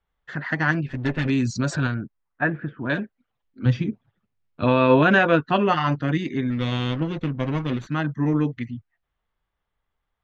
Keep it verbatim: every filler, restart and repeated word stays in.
اخر حاجه عندي في الداتابيز مثلا ألف سؤال. ماشي. آه، وانا بطلع عن طريق ال- لغه البرمجه اللي اسمها البرولوج دي.